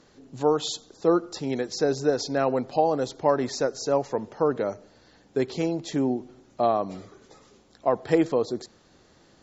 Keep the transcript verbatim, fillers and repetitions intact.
verse thirteen, it says this, "Now when Paul and his party set sail from Perga, they came to um, Arpaphos,